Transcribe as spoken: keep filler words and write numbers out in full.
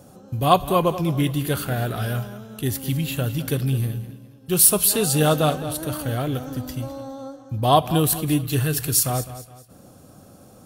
बाप को अब अपनी बेटी का ख्याल आया कि इसकी भी शादी करनी है, जो सबसे ज्यादा उसका ख्याल रखती थी। बाप ने उसके लिए जहेज के साथ